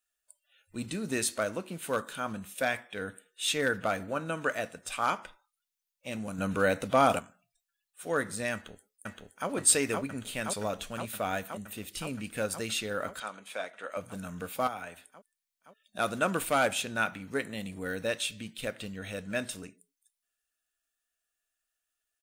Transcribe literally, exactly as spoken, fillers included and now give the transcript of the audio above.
We do this by looking for a common factor shared by one number at the top and one number at the bottom. For example, I would say that we can cancel out twenty-five and fifteen because they share a common factor of the number five. Now the number five should not be written anywhere. That should be kept in your head mentally.